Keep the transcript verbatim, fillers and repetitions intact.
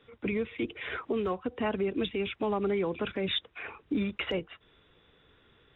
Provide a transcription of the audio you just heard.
Prüfung und nachher wird man das erste Mal an einem Jodlerfest eingesetzt.